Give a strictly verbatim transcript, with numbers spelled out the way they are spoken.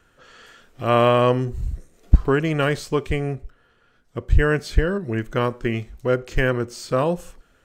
Um, pretty nice looking appearance here. We've got the webcam itself.